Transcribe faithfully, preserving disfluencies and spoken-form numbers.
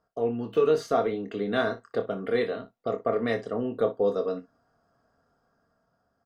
El motor estava inclinat cap enrere per permetre un capó davanter.